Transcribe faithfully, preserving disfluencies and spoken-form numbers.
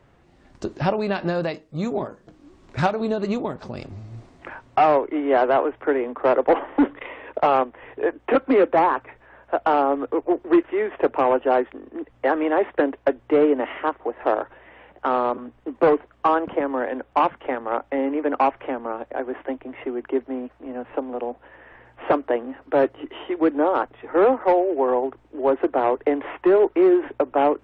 How do we not know that you weren't? How do we know that you weren't clean? Oh, yeah, that was pretty incredible. um, it took me aback. Um, refused to apologize. I mean, I spent a day and a half with her, um, both on camera and off camera, and even off camera, I was thinking she would give me, you know, some little something, but she would not. Her whole world was about, and still is about,